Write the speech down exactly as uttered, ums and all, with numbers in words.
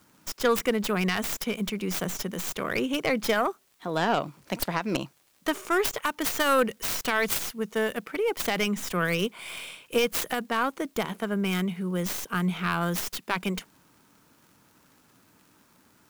Jill's going to join us to introduce us to this story. Hey there, Jill. Hello. Thanks for having me. The first episode starts with a, a pretty upsetting story. It's about the death of a man who was unhoused back in